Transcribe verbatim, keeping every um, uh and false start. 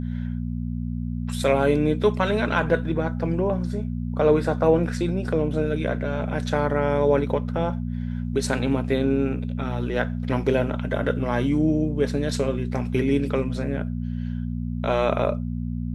Selain itu palingan adat di Batam doang sih. Kalau wisatawan ke sini, kalau misalnya lagi ada acara wali kota, bisa nikmatin uh, lihat penampilan ada adat Melayu. Biasanya selalu ditampilin kalau misalnya uh,